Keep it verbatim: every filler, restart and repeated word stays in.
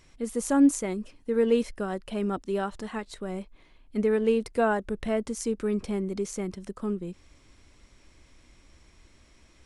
As the sun sank, the relief guard came up the after hatchway, and the relieved guard prepared to superintend the descent of the convict.